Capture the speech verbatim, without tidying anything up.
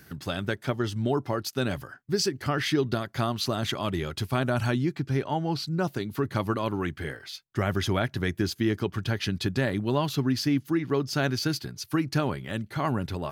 plan that covers more parts than ever. Visit carshield.com slash audio to find out how you could pay almost nothing for covered auto repairs. Drivers who activate this vehicle protection today will also receive free roadside assistance, free towing, and car rental options.